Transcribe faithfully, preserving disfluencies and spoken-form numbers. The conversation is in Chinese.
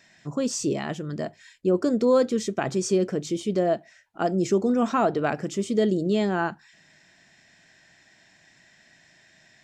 会写啊什么的，有更多就是把这些可持续的啊、呃，你说公众号对吧？可持续的理念啊。